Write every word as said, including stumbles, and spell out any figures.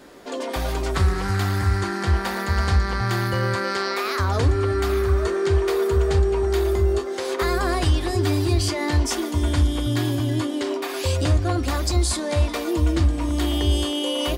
水里